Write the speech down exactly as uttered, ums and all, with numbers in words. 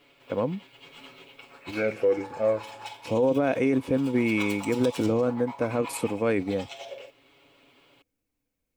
تمام. زي الفل اه. فهو بقى ايه الفيلم بيجيب لك اللي هو ان انت هاو تو سرفايف يعني.